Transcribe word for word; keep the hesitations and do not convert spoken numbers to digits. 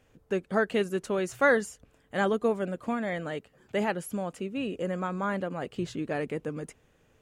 the her kids the toys first, and I look over in the corner and like they had a small T V, and in my mind I'm like, Keisha, you got to get them a T V.